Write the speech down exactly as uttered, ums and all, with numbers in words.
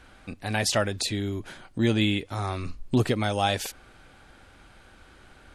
And I started to really um, look at my life